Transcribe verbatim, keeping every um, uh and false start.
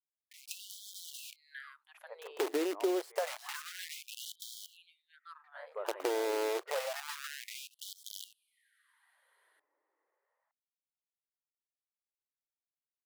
勉強したりあと